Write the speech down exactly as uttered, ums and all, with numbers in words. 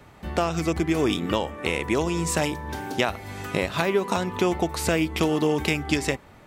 ター附属病院の病院祭や配慮環境国際共同研究センター